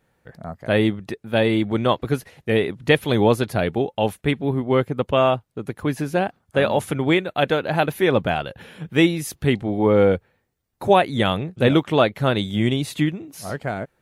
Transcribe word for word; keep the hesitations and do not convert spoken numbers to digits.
Okay. They they were not, because there definitely was a table of people who work at the bar that the quiz is at. They oh. often win. I don't know how to feel about it. These people were quite young. They yeah. looked like kind of uni students. Okay.